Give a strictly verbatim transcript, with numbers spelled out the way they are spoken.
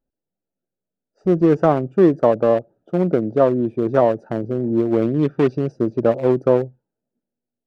世界上最早的中等教育学校产生于文艺复兴时期的欧洲。